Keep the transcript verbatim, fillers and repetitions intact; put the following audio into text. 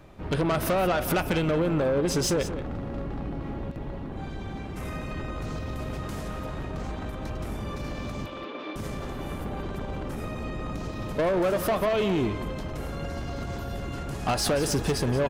Look at my fur like flapping in the wind though. This is sick. Bro, where the fuck are you? I swear this is pissing me off.